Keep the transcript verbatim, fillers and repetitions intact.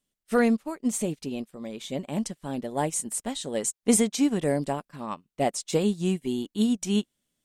For important safety information and to find a licensed specialist, visit Juvederm dot com. That's J U V E D